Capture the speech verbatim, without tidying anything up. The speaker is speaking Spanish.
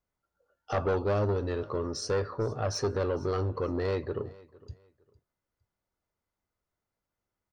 Abogado en el consejo hace de lo blanco negro.